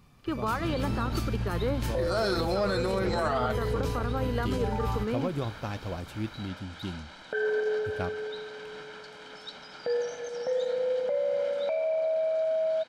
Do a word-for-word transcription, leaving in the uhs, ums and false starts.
வாழை எல்லாம் தாக்கு பிடிக்காது. கூட பரவாயில்லாம இருந்திருக்குமே. คำว่ายอมตายถวายชีวิตมีจริงๆนะครับ